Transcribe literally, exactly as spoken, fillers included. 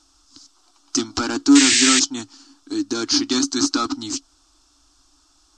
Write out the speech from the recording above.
Температура wzrośnie do trzydziestu stopni.